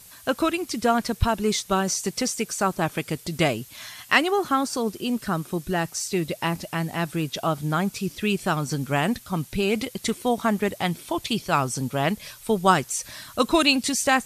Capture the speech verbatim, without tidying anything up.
According to data published by Statistics South Africa today, annual household income for blacks stood at an average of ninety-three thousand rand compared to four hundred forty thousand rand for whites. According to Stats